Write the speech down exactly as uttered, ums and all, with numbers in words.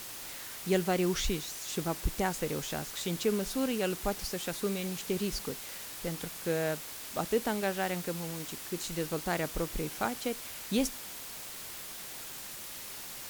el va reuși și va putea să reușească și în ce măsură el poate să-și asume niște riscuri, pentru că atât angajarea în câmpul muncii cât și dezvoltarea propriei afaceri este